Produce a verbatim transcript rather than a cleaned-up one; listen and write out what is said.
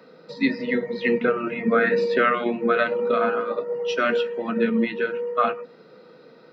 This is used internally by Syro-Malankara Church for their major arch.